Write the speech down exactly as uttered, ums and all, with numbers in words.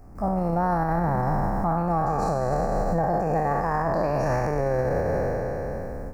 ก็มีบ้างห้องนอนแล้วก็จินตนาการ